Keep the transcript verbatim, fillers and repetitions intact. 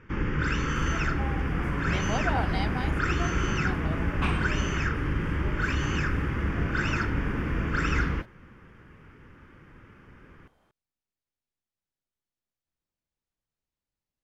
Demorou, né? Mas que vai